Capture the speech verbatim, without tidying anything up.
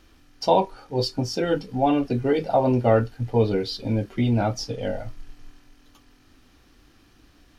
Tolk was considered one of the great avant-garde composers in the pre-Nazi era.